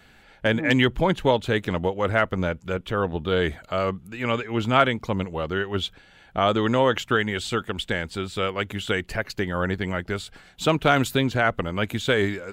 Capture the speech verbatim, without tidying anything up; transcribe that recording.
And mm-hmm. and your point's well taken about what happened that, that terrible day. Uh, you know, it was not inclement weather. It was uh, there were no extraneous circumstances, uh, like you say, texting or anything like this. Sometimes things happen, and like you say,